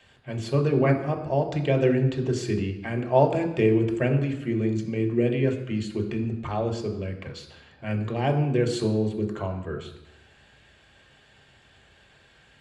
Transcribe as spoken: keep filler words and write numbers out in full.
And so they went up all together into the city, and all that day with friendly feelings made ready a feast within the palace of Lycus, and gladdened their souls with converse.